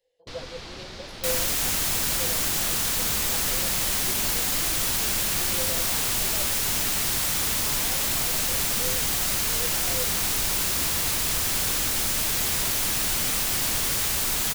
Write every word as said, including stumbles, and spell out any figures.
what you're eating before, you know,